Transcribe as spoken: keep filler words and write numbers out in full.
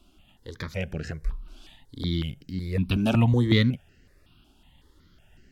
el café, por ejemplo. Y, y entenderlo muy bien.